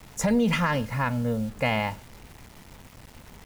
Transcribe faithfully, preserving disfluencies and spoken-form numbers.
ฉันมีทางอีกทางหนึ่งแก